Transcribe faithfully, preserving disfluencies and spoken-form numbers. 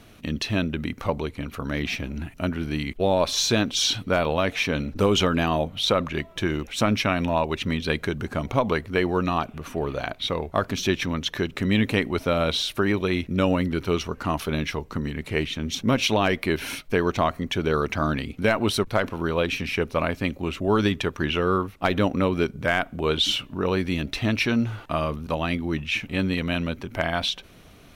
intend to be public information. Under the law since that election, those are now subject to sunshine law, which means they could become public. They were not before that. So our constituents could communicate with us freely, knowing that those were confidential communications, much like if they were talking to their attorney. That was the type of relationship that I think was worthy to preserve. I don't know that that was really the intention of the language in the amendment that passed.